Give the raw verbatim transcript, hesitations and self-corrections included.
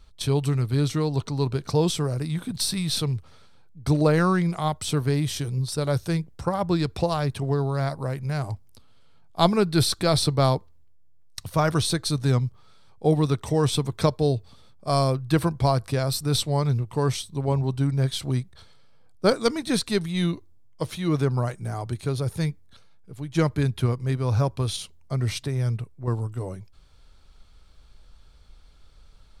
children of Israel, look a little bit closer at it, you could see some glaring observations that I think probably apply to where we're at right now. I'm going to discuss about five or six of them over the course of a couple uh, different podcasts, this one, and of course the one we'll do next week. Let, let me just give you a few of them right now, because I think if we jump into it, maybe it'll help us understand where we're going.